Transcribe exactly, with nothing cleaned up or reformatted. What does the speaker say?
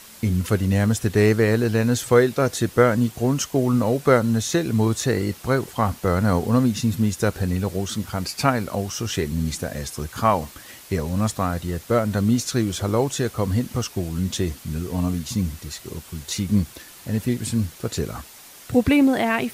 Inden for de nærmeste dage vil alle landets forældre til børn i grundskolen og børnene selv modtage et brev fra børne- og undervisningsminister Pernille Rosenkrantz-Theil og socialminister Astrid Krag. Her understreger de, at børn, der mistrives, har lov til at komme hen på skolen til nødundervisning. Det skriver Politiken. Anne Philipsen fortæller. Problemet er